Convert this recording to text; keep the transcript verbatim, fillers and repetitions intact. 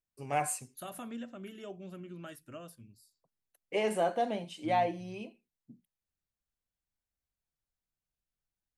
no máximo. Só a família, a família e alguns amigos mais próximos. Exatamente. E Hum. aí,